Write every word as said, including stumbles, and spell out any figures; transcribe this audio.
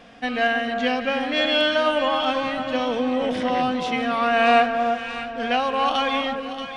على جبل لرأيته خاشعا لرأيت